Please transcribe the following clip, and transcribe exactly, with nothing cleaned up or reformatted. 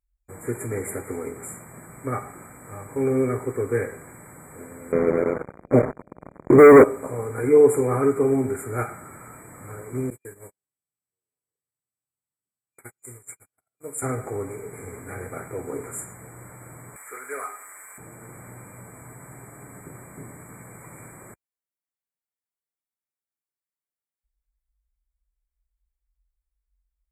説明したと思います。まあ、このようなことで、えー、いろいろな要素があると思うんですが、人間の感知の力の参考になればと思います。それでは、